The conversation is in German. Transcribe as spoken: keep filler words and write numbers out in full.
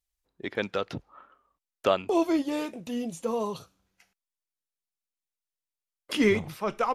Ihr kennt das. Dann. Oh, wie jeden Dienstag. Jeden verdammt.